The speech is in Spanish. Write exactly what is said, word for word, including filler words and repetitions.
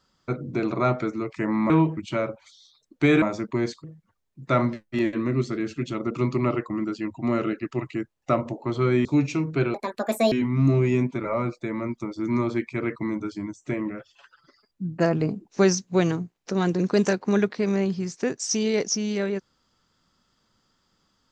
del rap es lo que más puedo escuchar, pero más se puede escuchar. También me gustaría escuchar de pronto una recomendación como de reggae porque tampoco soy escucho, pero tampoco soy muy enterado del tema, entonces no sé qué recomendaciones tengas. Dale, pues bueno, tomando en cuenta como lo que me dijiste, sí, sí había